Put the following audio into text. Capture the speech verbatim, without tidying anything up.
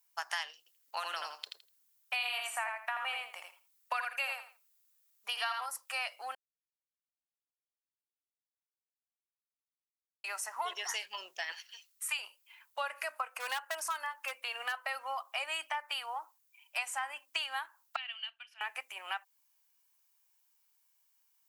fatal, ¿o no? Exactamente. ¿Por qué? Digamos que un ellos se juntan. Ellos se juntan. Sí. ¿Por qué? Porque una persona que tiene un apego evitativo es adictiva para una persona que tiene una